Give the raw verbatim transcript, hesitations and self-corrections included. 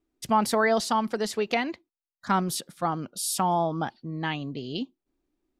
Sponsorial psalm for this weekend comes from Psalm ninety.